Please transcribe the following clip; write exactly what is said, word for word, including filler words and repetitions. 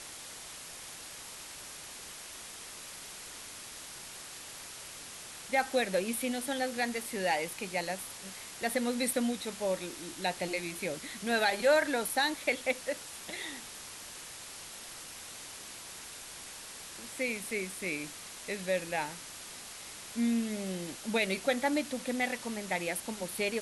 De acuerdo, y si no son las grandes ciudades, que ya las, las hemos visto mucho por la televisión. Nueva York, Los Ángeles. Sí, sí, sí, es verdad. Mm, bueno, y cuéntame tú qué me recomendarías como serie